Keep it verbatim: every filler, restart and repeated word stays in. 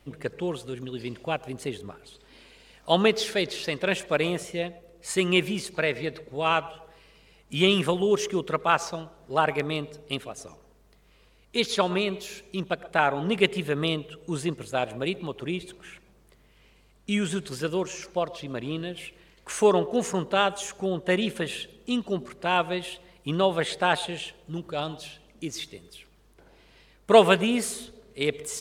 catorze, dois mil e vinte e quatro, vinte e seis de março. Aumentos feitos sem transparência, sem aviso prévio adequado e em valores que ultrapassam largamente a inflação. Estes aumentos impactaram negativamente os empresários marítimo-turísticos e os utilizadores dos portos e marinas, que foram confrontados com tarifas incomportáveis e novas taxas nunca antes existentes. Prova disso é a